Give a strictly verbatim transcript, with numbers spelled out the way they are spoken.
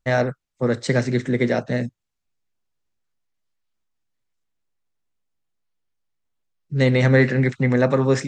यार, और अच्छे खासी गिफ्ट लेके जाते हैं। नहीं नहीं, हमें रिटर्न गिफ्ट नहीं मिला, पर वो इस-